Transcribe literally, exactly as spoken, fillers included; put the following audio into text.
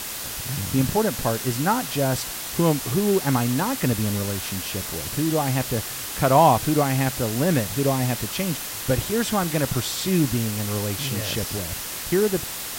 The important part is not just who am, who am I not going to be in relationship with? Who do I have to cut off? Who do I have to limit? Who do I have to change? But here's who I'm going to pursue being in relationship yes. with. Here are the